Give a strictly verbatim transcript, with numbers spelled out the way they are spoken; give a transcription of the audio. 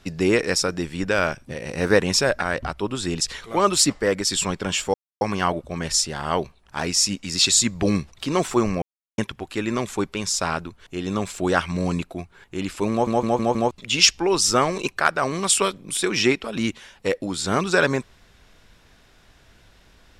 e dê essa devida é, reverência a, a todos eles. Claro. Quando se pega esse som e transforma em algo comercial, aí se, existe esse boom, que não foi um movimento, porque ele não foi pensado, ele não foi harmônico, ele foi um movimento de explosão e cada um na sua, no seu jeito ali, é, usando os elementos